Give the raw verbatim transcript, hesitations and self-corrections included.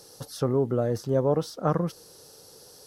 Soluble és llavors arrossit.